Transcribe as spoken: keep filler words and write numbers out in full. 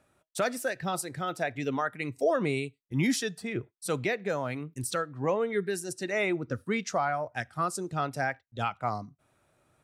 So I just let Constant Contact do the marketing for me, and you should too. So get going and start growing your business today with the free trial at constant contact dot com.